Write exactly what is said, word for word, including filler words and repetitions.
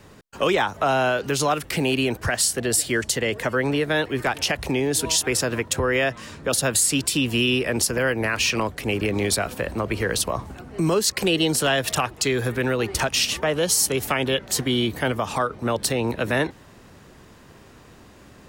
Oh, yeah. Uh, there's a lot of Canadian press that is here today covering the event. We've got Czech News, which is based out of Victoria. We also have C T V, and so they're a national Canadian news outfit, and they'll be here as well. Most Canadians that I've talked to have been really touched by this. They find it to be kind of a heart-melting event.